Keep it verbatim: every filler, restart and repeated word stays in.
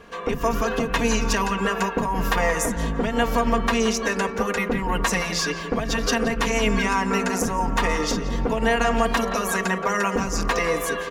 If I fuck your bitch, I would never confess. Man, if I'm a bitch, then I put it in rotation. Bunch of China game, yeah, niggas on passion. Gonna run my two thousand and barang as a dance.